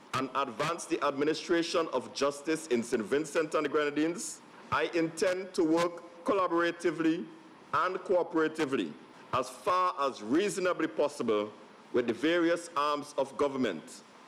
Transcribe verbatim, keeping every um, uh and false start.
and advance the administration of justice in Saint Vincent and the Grenadines, I intend to work collaboratively and cooperatively as far as reasonably possible with the various arms of government